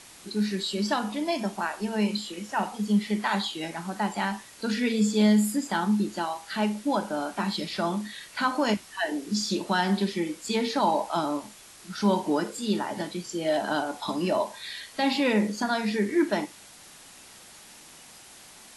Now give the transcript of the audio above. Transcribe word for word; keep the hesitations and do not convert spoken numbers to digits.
就是学校之内的话，因为学校毕竟是大学，然后大家都是一些思想比较开阔的大学生，他会很喜欢就是接受呃说国际来的这些呃朋友，但是相当于是日本。